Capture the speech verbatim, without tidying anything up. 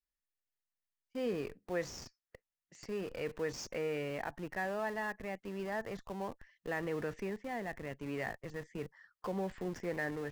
Sí, pues sí, eh, pues eh, aplicado a la creatividad es como la neurociencia de la creatividad, es decir, cómo funciona